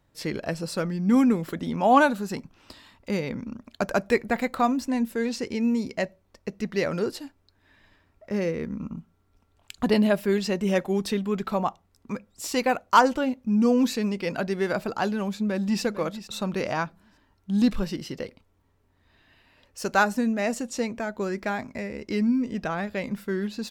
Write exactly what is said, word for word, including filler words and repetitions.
til, altså som i nu nu, fordi i morgen er det for sent. Øhm, og og det, der kan komme sådan en følelse indeni, at, at det bliver jo nødt til. Øhm, og den her følelse af det her gode tilbud, det kommer sikkert aldrig nogensinde igen, og det vil i hvert fald aldrig nogensinde være lige så godt, som det er lige præcis i dag. Så der er sådan en masse ting, der er gået i gang øh, inde i dig, rent følelsesmæssigt.